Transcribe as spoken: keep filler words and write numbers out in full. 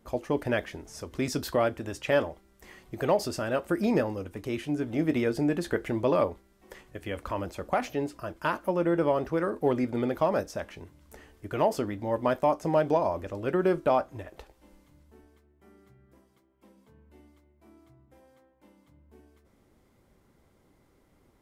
Cultural Connections, so please subscribe to this channel. You can also sign up for email notifications of new videos in the description below. If you have comments or questions, I'm at Alliterative on Twitter, or leave them in the comments section. You can also read more of my thoughts on my blog at alliterative dot net.